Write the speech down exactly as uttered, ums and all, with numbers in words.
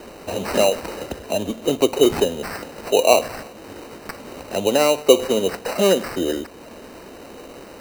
and health and the implications for us. And we're now focusing on this current series